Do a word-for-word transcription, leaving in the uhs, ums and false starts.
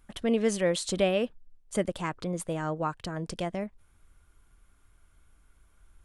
Not many visitors today, said the captain as they all walked on together.